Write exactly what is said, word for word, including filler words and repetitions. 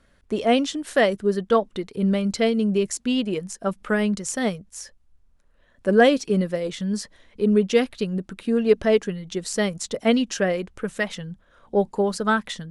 The ancient faith was adopted in maintaining the expedience of praying to saints. The late innovations in rejecting the peculiar patronage of saints to any trade, profession, or course of action